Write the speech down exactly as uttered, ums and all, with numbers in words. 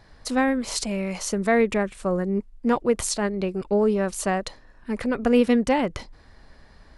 It's very mysterious and very dreadful, and notwithstanding all you have said, I cannot believe him dead.